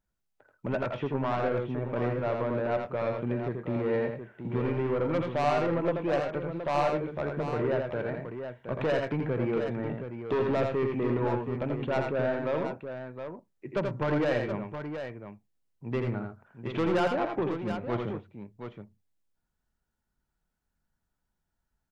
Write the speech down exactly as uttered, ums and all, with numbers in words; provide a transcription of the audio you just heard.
मतलब अक्षय कुमार है उसमें, परेश रावल है आपका, सुनील शेट्टी है, जॉनी लीवर, मतलब सारे मतलब जो एक्टर हैं सारे सारे इतने बढ़िया एक्टर हैं और क्या एक्टिंग करी है उसमें। तोतला सेठ ले लो, पता नहीं क्या क्या है सब, क्या है सब इतना बढ़िया एकदम, बढ़िया एकदम। देखना स्टोरी याद है आपको उसकी?